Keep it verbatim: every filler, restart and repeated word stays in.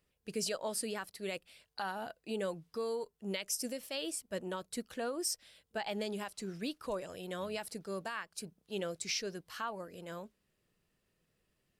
because you also you have to like uh you know go next to the face but not too close, but and then you have to recoil, you know you have to go back to you know to show the power, you know